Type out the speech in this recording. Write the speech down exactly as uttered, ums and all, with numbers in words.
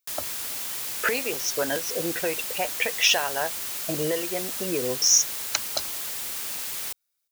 Previous winners include Patrick Schaller and Lillian Eells.